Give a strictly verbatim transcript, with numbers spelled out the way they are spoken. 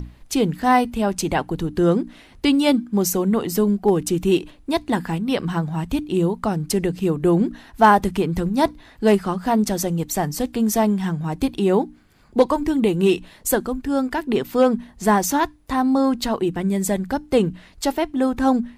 triển khai theo chỉ đạo của Thủ tướng. Tuy nhiên, một số nội dung của chỉ thị, nhất là khái niệm hàng hóa thiết yếu còn chưa được hiểu đúng và thực hiện thống nhất, gây khó khăn cho doanh nghiệp sản xuất kinh doanh hàng hóa thiết yếu. Bộ Công Thương đề nghị Sở Công Thương các địa phương rà soát, tham mưu cho Ủy ban Nhân dân cấp tỉnh cho phép lưu thông